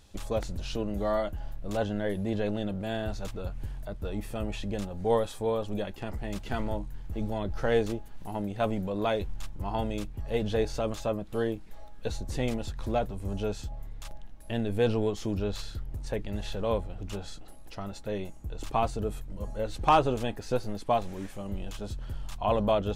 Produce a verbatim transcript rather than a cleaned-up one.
He flexes the shooting guard. The legendary D J Lena Bands at the, at the, you feel me, she getting the Boris for us. We got Campaign Camo, he going crazy. My homie Heavy But Light, my homie A J seven seven three. It's a team, it's a collective of just individuals who just taking this shit over, who just trying to stay as positive, as positive and consistent as possible, you feel me? It's just all about just